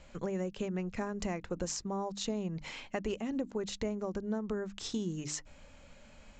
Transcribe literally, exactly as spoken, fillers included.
Presently they came in contact with a small chain, at the end of which dangled a number of keys.